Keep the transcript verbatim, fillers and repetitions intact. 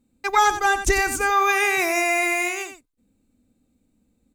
Wash my tears away.